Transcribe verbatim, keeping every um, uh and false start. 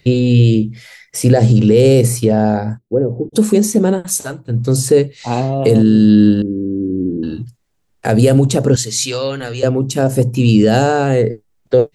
y sí las iglesias. Bueno, justo fui en Semana Santa, entonces Ah, el... había mucha procesión, había mucha festividad. eh,